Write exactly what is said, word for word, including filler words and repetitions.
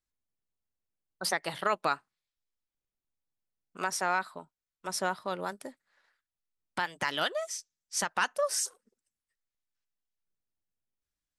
O sea, que es ropa. Más abajo. Más abajo del guante. ¿Pantalones? ¿Zapatos?